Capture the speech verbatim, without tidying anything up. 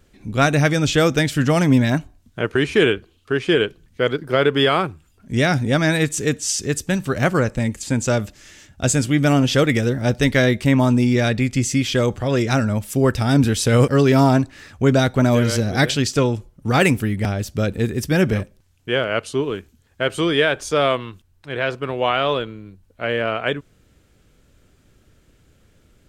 I'm glad to have you on the show. Thanks for joining me, man. I appreciate it. Appreciate it. Glad to, glad to be on. Yeah, yeah, man. It's it's it's been forever, I think, since I've uh, since we've been on a show together. I think I came on the uh, D T C show probably, I don't know, four times or so early on, way back when I was uh, actually still writing for you guys. But it, it's been a bit. Yeah, absolutely, absolutely. Yeah, it's um, it has been a while, and I uh, I